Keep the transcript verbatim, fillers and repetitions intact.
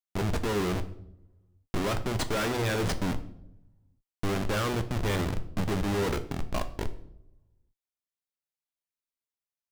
Slowly, the weapons dragging at his feet, he went down the companion to give the order to the cockpit.